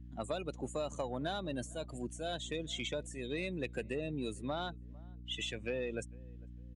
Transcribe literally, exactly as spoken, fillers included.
אבל בתקופה האחרונה מנסה קבוצה של שישה צעירים לקדם יוזמה ששווה